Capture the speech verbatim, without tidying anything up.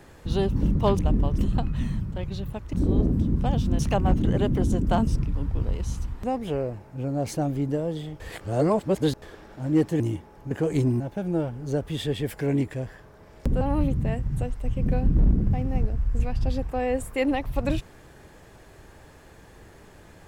że Polna, Polna. Także faktycznie to ważne. Schemat reprezentancki w ogóle jest. Dobrze, że nas tam widać, a nie tylko inni. Na pewno zapisze się w kronikach. Niesamowite, coś takiego fajnego. Zwłaszcza, że to jest jednak podróż